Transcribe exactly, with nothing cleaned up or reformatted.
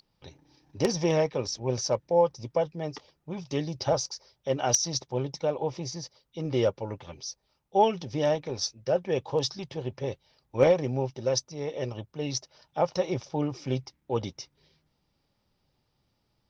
These vehicles will support departments with daily tasks and assist political offices in their programs. Old vehicles that were costly to repair were removed last year and replaced after a full fleet audit.